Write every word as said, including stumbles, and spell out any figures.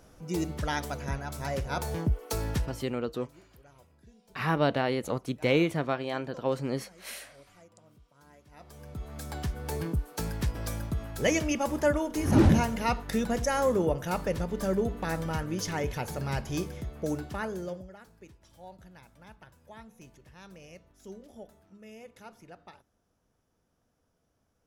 ยืนปรางประทานอภัยครับ passieren oder so. Aber da jetzt auch die Delta-Variante draußen ist. และยังมีพระพุทธรูปที่สำคัญครับคือพระเจ้าหลวงครับเป็นพระพุทธรูปปางมารวิชัยขัดสมาธิปูนปั้นลงรักปิดทองขนาดหน้าตักกว้าง สี่จุดห้า เมตรสูงหกเมตรครับศิลปะ